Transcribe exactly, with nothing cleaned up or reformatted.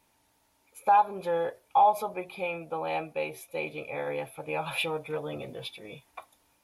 Stavanger also became the land-based staging area for the offshore drilling industry.